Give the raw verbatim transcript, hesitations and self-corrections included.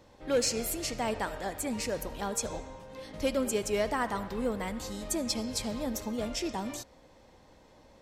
落实新时代党的建设总要求，推动解决大党独有难题，健全全面从严治党体